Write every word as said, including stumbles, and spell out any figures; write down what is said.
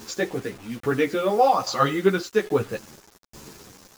stick with it. You predicted a loss. Are you going to stick with it?